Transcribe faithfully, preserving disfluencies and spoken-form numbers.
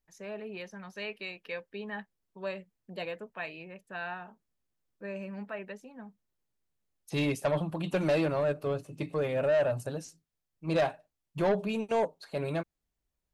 aranceles y eso, no sé, ¿qué, qué opinas? Pues, ya que tu país está, pues, en un país vecino. Sí, estamos un poquito en medio, ¿no? De todo este tipo de guerra de aranceles. Mira, yo opino genuinamente.